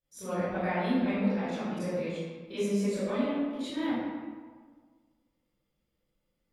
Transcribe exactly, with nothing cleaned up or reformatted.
слой, пока они не поймут, о чем идет речь. Если все все поняли, начинаем.